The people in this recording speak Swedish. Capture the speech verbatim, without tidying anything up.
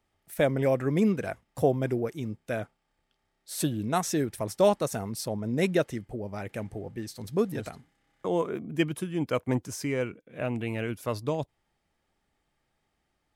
fem miljarder och mindre kommer då inte synas i utfallsdata sen som en negativ påverkan på biståndsbudgeten. Just. Och det betyder ju inte att man inte ser ändringar i utfallsdata